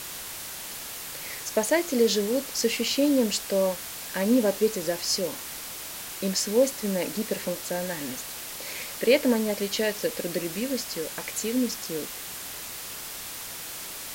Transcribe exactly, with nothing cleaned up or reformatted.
Спасатели живут с ощущением, что они в ответе за все. Им свойственна гиперфункциональность. При этом они отличаются трудолюбивостью, активностью